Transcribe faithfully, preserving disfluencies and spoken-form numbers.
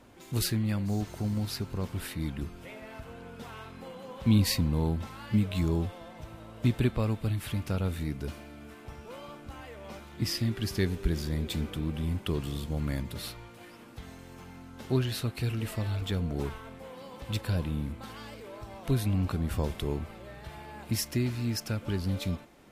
Você me amou como o seu próprio filho. Me ensinou, me guiou, me preparou para enfrentar a vida. E sempre esteve presente em tudo e em todos os momentos. Hoje só quero lhe falar de amor, de carinho, pois nunca me faltou. Esteve e está presente em